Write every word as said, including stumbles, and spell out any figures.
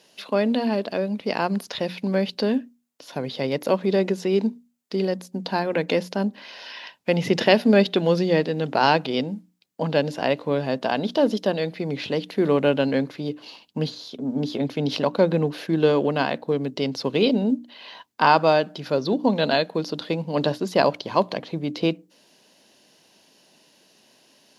Freunde halt irgendwie abends treffen möchte, das habe ich ja jetzt auch wieder gesehen, die letzten Tage oder gestern. Wenn ich sie treffen möchte, muss ich halt in 'ne Bar gehen und dann ist Alkohol halt da. Nicht, dass ich dann irgendwie mich schlecht fühle oder dann irgendwie mich mich irgendwie nicht locker genug fühle, ohne Alkohol mit denen zu reden, aber die Versuchung, dann Alkohol zu trinken und das ist ja auch die Hauptaktivität